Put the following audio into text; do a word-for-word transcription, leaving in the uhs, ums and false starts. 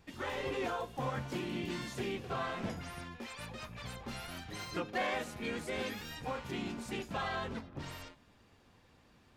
Radio fourteen C Fun. The best music, fourteen C Fun.